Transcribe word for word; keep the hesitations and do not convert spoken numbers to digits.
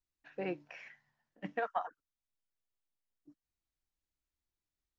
فيك.